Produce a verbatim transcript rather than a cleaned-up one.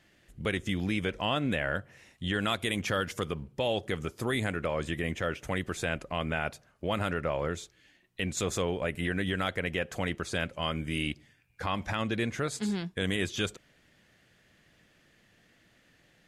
But if you leave it on there, you're not getting charged for the bulk of the three hundred dollars. You're getting charged twenty percent on that one hundred dollars. And so, so like you're, you're not going to get twenty percent on the compounded interest. Mm-hmm. I mean, it's just...